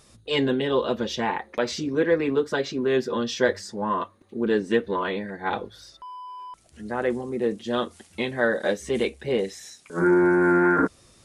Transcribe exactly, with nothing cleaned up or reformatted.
in the middle of a shack. Like, she literally looks like she lives on Shrek's swamp with a zip line in her house. And now they want me to jump in her acidic piss.